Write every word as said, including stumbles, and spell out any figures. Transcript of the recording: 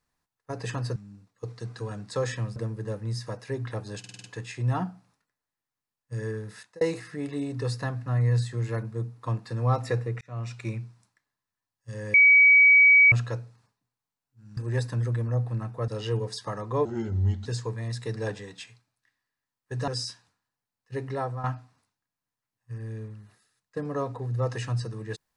dwa tysiące pod tytułem Co się z dom wydawnictwa Tryglav ze Szczecina. W tej chwili dostępna jest już jakby kontynuacja tej książki. Książka w dwudziestym drugim roku nakłada Żyło w Swarogowie, mity słowiańskie dla dzieci. Wydane przez Tryglava w tym roku, w dwa tysiące dwudziestym